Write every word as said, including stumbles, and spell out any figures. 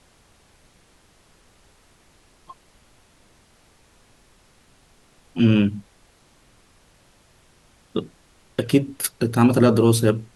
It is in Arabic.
امم اكيد اتعملت عليها دراسه.